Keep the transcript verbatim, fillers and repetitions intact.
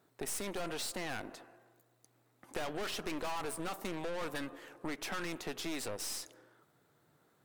They seem to understand that worshiping God is nothing more than returning to Jesus.